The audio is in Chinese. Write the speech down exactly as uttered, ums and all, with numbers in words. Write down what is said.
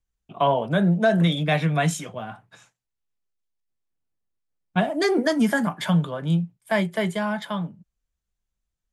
哦，那你那你应该是蛮喜欢。哎，那你那你在哪儿唱歌？你在在家唱？